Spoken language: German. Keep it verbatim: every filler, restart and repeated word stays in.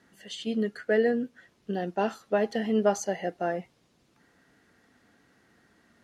verschiedene Quellen und ein Bach weiterhin Wasser herbei.